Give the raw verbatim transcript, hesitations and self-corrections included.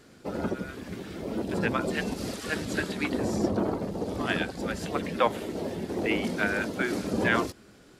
uh, just about ten, ten centimetres higher. So I slackened off the uh, boom down